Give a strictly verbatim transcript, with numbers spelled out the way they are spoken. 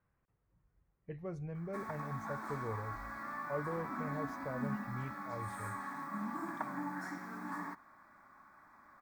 It was nimble and insectivorous, although it may have scavenged meat also.